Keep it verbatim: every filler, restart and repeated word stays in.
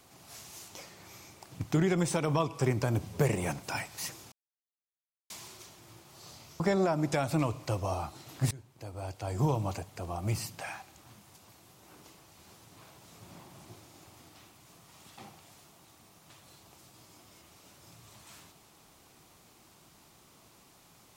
Nyt yritämme saada Valtterin tänne perjantaiksi. Onko kellään mitään sanottavaa, kysyttävää tai huomautettavaa mistään?